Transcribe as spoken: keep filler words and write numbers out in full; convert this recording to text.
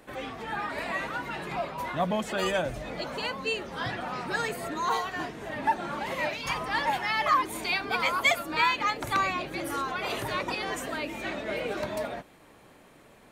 Y'all both say yes. It can't be really small. It doesn't matter if it's stamina. If it's this big, I'm sorry, I cannot. twenty seconds, like...